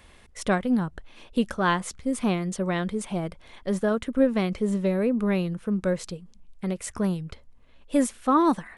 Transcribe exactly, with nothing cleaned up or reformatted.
Starting up, he clasped his hands around his head as though to prevent his very brain from bursting, and exclaimed, "His father!